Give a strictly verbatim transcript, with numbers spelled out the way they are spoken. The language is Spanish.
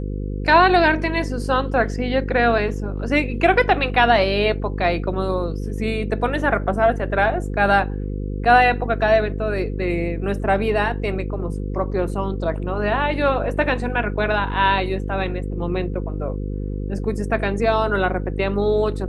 Cada lugar tiene su soundtrack, sí, yo creo eso. O sea, y creo que también cada época y como si, si te pones a repasar hacia atrás, cada, cada época, cada evento de, de nuestra vida tiene como su propio soundtrack, ¿no? De, ah, yo, esta canción me recuerda, ah, yo estaba en este momento cuando escuché esta canción o la repetía mucho,